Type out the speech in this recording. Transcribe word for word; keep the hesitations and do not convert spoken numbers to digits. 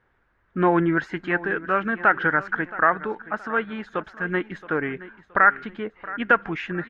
Но университеты должны также раскрыть правду о своей собственной истории, практике и допущенных